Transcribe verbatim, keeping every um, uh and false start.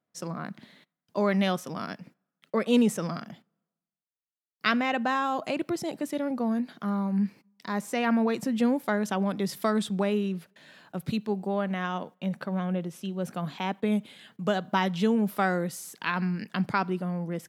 salon or a nail salon or any salon. I'm at about eighty percent considering going. Um, I say I'm going to wait till June first. I want this first wave of people going out in Corona to see what's going to happen. But by June first, I'm I'm probably going to risk